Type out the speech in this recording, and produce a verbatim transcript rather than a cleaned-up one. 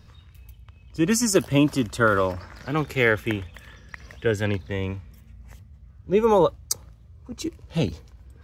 So this is a painted turtle. I don't care if he does anything. Leave him alone. Would you? Hey.